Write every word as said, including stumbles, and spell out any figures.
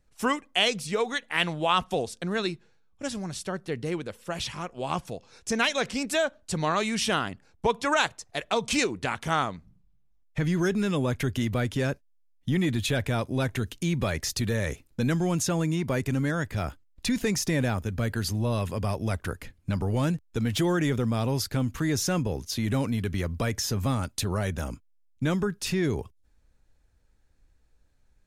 Fruit, eggs, yogurt, and waffles. And really, who doesn't want to start their day with a fresh, hot waffle? Tonight, La Quinta, tomorrow you shine. Book direct at L Q dot com. Have you ridden an electric e-bike yet? You need to check out Lectric E-Bikes today, the number one selling e-bike in America. Two things stand out that bikers love about Lectric. Number one, the majority of their models come pre-assembled, so you don't need to be a bike savant to ride them. Number two,